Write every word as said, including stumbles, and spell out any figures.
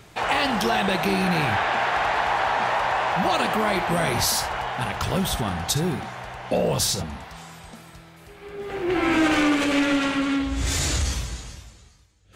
And Lamborghini. What a great race. And a close one too. Awesome.